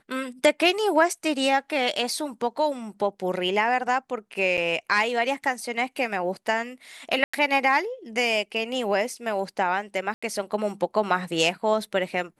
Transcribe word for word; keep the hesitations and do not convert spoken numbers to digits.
Mm, De Kanye West diría que es un poco un popurrí, la verdad, porque hay varias canciones que me gustan. En lo general, de Kanye West me gustaban temas que son como un poco más viejos, por ejemplo.